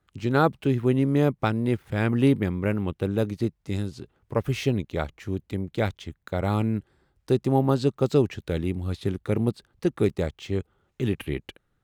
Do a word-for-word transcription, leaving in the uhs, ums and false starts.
جِناب تُہۍ ؤنِو مےٚ پننہِ فیملی مٮ۪مبرن مُتعلق زِ تِہنٛز پروفیشن کیاہ چھُ تِم کیاہ چھِ کران تہٕ تِمو منٛزٕ کٔژو چھِ تعلیٖم حٲصِل کٔرمٕژ تہٕ کۭتیاہ چھِ اِلٹریٹ۔